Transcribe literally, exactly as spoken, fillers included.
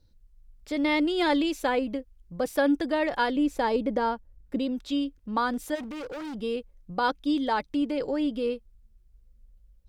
चनैनी आह्‌ली साइड, बसंतगढ़ आह्‌ली साइड दा क्रिमची, मानसर दे होई गे बाकी लाटी दे होई गे।